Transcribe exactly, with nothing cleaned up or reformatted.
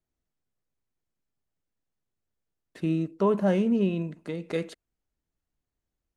Thì tôi thấy thì cái cái